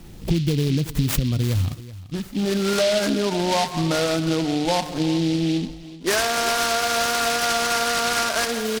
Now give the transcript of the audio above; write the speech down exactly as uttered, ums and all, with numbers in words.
كدري لفتي سمريها. بسم الله الرحمن الرحيم. يا